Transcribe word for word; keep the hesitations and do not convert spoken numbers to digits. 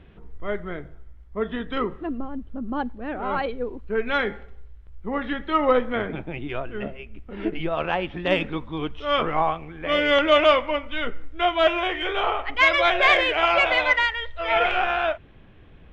White man, what'd you do? Lamont, Lamont, where uh, are you? The knife. What'd you do, white man? Your leg. Your right leg, a good, uh, strong leg. No, no, no, no, mon Dieu. Not my leg, no. Not my leg. Give me an anesthetic.